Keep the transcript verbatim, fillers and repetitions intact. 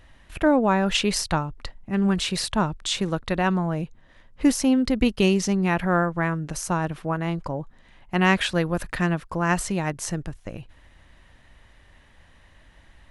After a while she stopped, and when she stopped she looked at Emily, who seemed to be gazing at her around the side of one ankle, and actually with a kind of glassy-eyed sympathy.